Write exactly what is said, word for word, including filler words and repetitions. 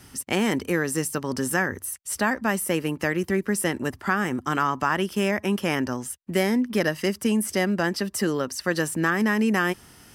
and irresistible desserts. Start by saving thirty-three percent with Prime on all body care and candles. Then get a fifteen stem bunch of tulips for just nine ninety-nine.